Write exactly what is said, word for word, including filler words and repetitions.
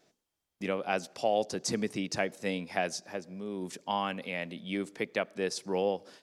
you know, as Paul to Timothy type thing has has moved on, and you've picked up this role